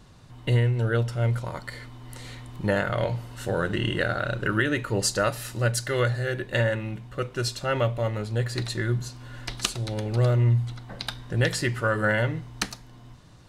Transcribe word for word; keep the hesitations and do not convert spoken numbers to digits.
in the real-time clock. Now, for the uh, the really cool stuff, let's go ahead and put this time up on those Nixie tubes. So we'll run the Nixie program,